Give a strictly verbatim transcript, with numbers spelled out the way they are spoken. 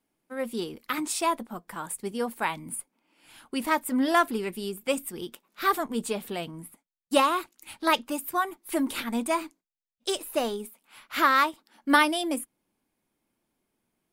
a review and share the podcast with your friends. We've had some lovely reviews this week, haven't we, Jifflings? Yeah, like this one from Canada. It says, "Hi, my name is